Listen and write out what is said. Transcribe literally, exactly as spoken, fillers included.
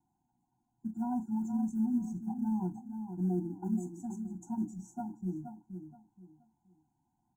The bride had eyes and ears of that lad and made an unsuccessful attempt to stop him.